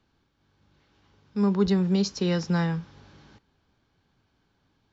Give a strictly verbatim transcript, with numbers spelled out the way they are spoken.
мы будем вместе я знаю